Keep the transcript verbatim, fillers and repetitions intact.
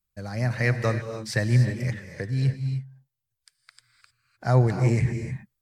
العيان هيفضل سليم للاخر. فدي اول ايه